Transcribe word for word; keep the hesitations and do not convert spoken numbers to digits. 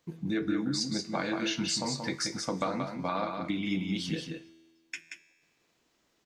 Der Blues mit bayerischen Songtexten verband, war Willy Michel.